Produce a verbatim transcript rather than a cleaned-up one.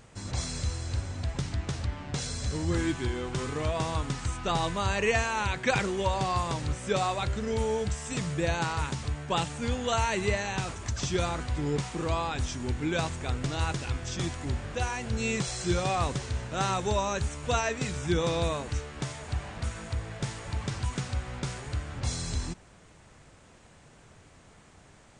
Выпив ром, стал моряк орлом, все вокруг себя посылает к черту прочь. В блеск канатом мчит, куда несет, авось повезет.